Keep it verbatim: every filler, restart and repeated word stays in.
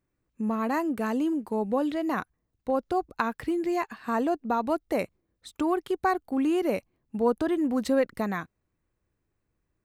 ᱢᱟᱲᱟᱝ ᱜᱟᱹᱞᱤᱢ ᱜᱚᱵᱚᱞ ᱨᱮᱱᱟᱜ ᱯᱚᱛᱚᱵ ᱟᱹᱠᱷᱨᱤᱧ ᱨᱮᱭᱟᱜ ᱦᱟᱞᱚᱛ ᱵᱟᱵᱚᱫᱛᱮ ᱥᱴᱳᱨ ᱠᱤᱯᱟᱨ ᱠᱩᱞᱤᱭᱮ ᱨᱮ ᱵᱚᱛᱚᱨᱤᱧ ᱵᱩᱡᱷᱟᱹᱣᱮᱫ ᱠᱟᱱᱟ ᱾